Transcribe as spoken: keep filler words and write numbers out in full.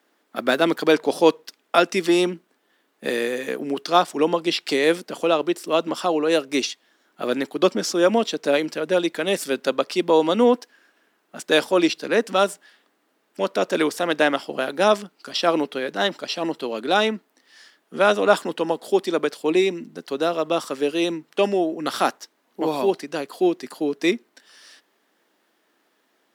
הבן אדם מקבל כוחות על טבעיים, הוא מוטרף, הוא לא מרגיש כאב, אתה יכול להרביץ לו עד מחר, הוא לא ירגיש. אבל נקודות מסוימות, שאתה, אם אתה יודע להיכנס ואתה בקיא באומנות, אז אתה יכול להשתלט, ואז כמו טאטלה, הוא שם ידיים מאחורי הגב, קשרנו אותו ידיים, קשרנו אותו רגליים, ואז הולכנו אותו, קחו אותי לבית חולים, תודה רבה חברים, פתאום הוא נחת, קחו אותי, די, קחו אותי, קחו אותי.